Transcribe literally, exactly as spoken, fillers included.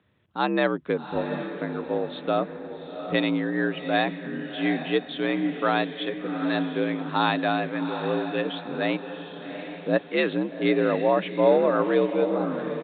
I never could pull that finger bowl stuff. Pinning your ears back, jiu-jitsuing, fried chicken, and then doing a high dive into a little dish that ain't, that isn't either a wash bowl or a real good lemon.